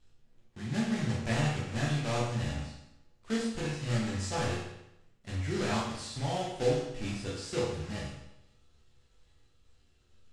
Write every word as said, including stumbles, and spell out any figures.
Remembering the bag of magic odds and ends, Chris put his hand inside it and drew out a small folded piece of silk and penny.